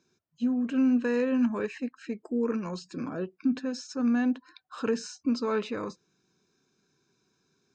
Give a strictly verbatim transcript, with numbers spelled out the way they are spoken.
Juden wählen häufig Figuren aus dem Alten Testament, Christen solche aus